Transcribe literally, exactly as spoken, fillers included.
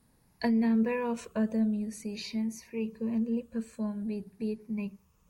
A number of other musicians frequently perform with Beatnik.